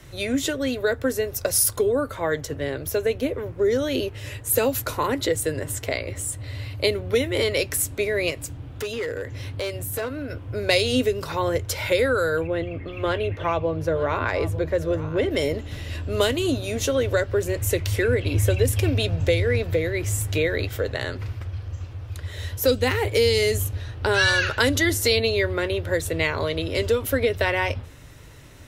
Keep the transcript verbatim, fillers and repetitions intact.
usually represents a scorecard to them. So they get really self-conscious in this case. And women experience fear, and some may even call it terror when money problems arise, because with women, money usually represents security. So this can be very, very scary for them. So that is um, understanding your money personality. And don't forget that I